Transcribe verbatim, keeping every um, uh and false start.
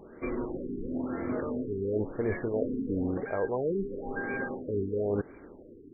And then finishing up the outline, and then